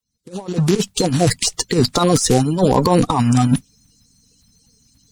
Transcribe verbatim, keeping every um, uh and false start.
Jag håller blicken högt utan att se någon annan.